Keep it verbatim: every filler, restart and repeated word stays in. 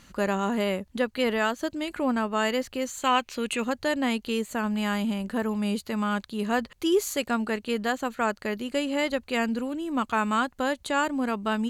कर रहा है, जबकि रियासत में कोरोना वायरस के सात सौ चौहत्तर नए केस सामने आए हैं। घरों में इज्तिमात की हद तीस से कम करके दस अफराद कर दी गई है, जबकि अंदरूनी मकामात पर चार मुरब्बा मील